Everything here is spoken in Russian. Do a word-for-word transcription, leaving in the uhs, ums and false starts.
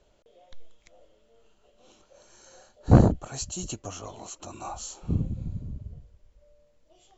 простите пожалуйста нас